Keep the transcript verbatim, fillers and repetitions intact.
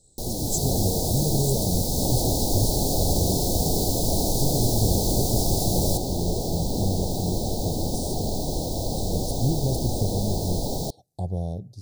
Aber